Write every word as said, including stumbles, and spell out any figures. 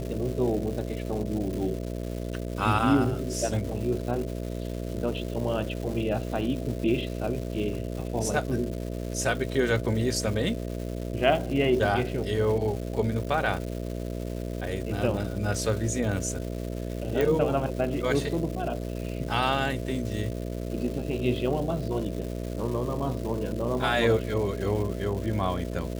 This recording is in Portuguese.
Tem muito, muita questão do, do, do ah, rio, muito ligado com o rio, sabe? Então a gente toma, tipo, come açaí com peixe, sabe? Porque a forma sabe, é sabe que eu já comi isso também? Já? E aí? Já, que eu comi no Pará. Aí então, na, na, na sua vizinhança. Eu, então, na verdade, eu, achei... eu sou do Pará. Ah, entendi. Eu disse assim, região amazônica. Não, não na Amazônia, não na Amazônia. Ah, eu, eu, eu, eu vi mal, então.